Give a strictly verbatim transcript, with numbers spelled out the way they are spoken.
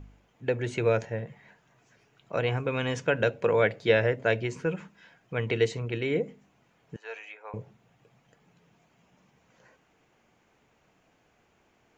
W C बात है। और यहाँ पे मैंने इसका डक प्रोवाइड किया है ताकि सिर्फ वेंटिलेशन के लिए ज़रूरी हो।